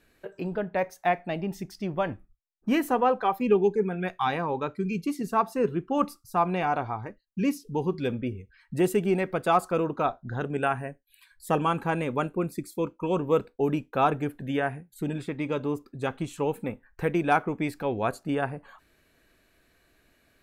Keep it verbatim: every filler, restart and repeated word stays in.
Income tax act nineteen sixty one. ये सवाल काफी लोगों के मन में आया होगा क्योंकि जिस हिसाब से रिपोर्ट्स सामने आ रहा है लिस्ट बहुत लंबी है। जैसे कि इन्हें पचास करोड़ का घर मिला है, सलमान खान ने one point six four crore worth OD car gift दिया है, सुनील शेट्टी का दोस्त जैकी श्रॉफ ने तीस लाख रुपीस का वॉच दिया है,